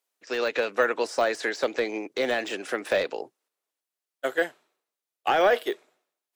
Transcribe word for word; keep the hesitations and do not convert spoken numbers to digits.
like a vertical slice or something in-engine from Fable. Okay. I like it.